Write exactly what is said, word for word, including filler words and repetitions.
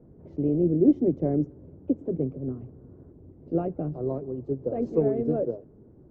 Actually, in evolutionary terms, it's the blink of an eye. Do you like that? I like what you did there. Thank you very much.